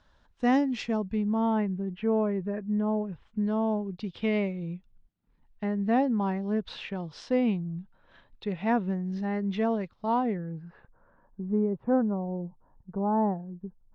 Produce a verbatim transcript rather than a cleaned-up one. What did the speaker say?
Then shall be mine the joy that knoweth no decay, and then my lips shall sing to heaven's angelic lyres the eternal glad